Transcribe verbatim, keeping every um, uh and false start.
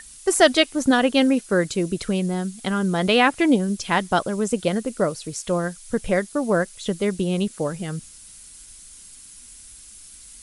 The subject was not again referred to between them, and on Monday afternoon Tad Butler was again at the grocery store, prepared for work should there be any for him.